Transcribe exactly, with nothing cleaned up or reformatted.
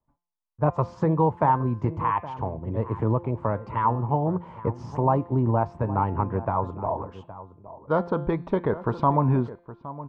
That's a single-family detached home. And if you're looking for a townhome, it's slightly less than nine hundred thousand dollars. That's a big ticket for someone who's